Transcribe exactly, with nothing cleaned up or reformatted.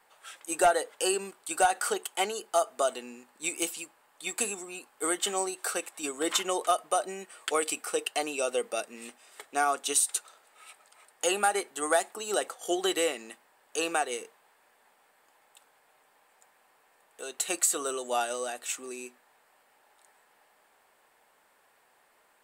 you gotta aim. You gotta click any up button. You if you you could re originally click the original up button, or you could click any other button. Now just aim at it directly, like hold it in. Aim at it. It takes a little while actually.